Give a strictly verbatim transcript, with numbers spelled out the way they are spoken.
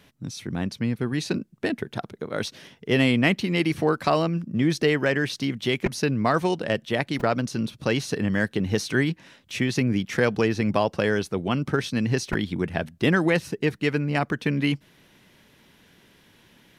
This reminds me of a recent banter topic of ours. In a nineteen eighty-four column, Newsday writer Steve Jacobson marveled at Jackie Robinson's place in American history, choosing the trailblazing ball player as the one person in history he would have dinner with if given the opportunity.